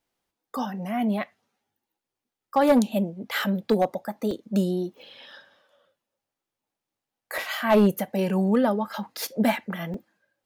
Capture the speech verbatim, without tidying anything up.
ก่อนหน้าเนี้ยก็ยังเห็นทำตัวปกติดีใครจะไปรู้แล้วว่าเขาคิดแบบนั้น